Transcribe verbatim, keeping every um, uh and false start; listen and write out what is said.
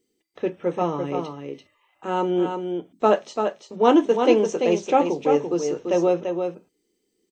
could provide. Could provide. Um, um, but but one of the one things, of the that things they struggled, that they struggled with was that there were there were